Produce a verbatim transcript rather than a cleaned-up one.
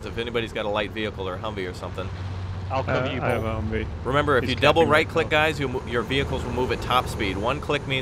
If anybody's got a light vehicle or a Humvee or something. I'll cover uh, you both. I have a Humvee. Remember, if He's you double right-click, guys, you, your vehicles will move at top speed. One click means